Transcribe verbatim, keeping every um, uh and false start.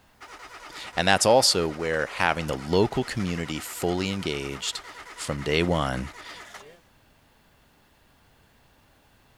And that's also where having the local community fully engaged from day one